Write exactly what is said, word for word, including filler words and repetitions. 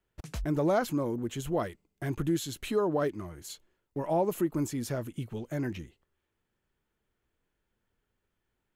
And the last mode, which is white, and produces pure white noise, where all the frequencies have equal energy.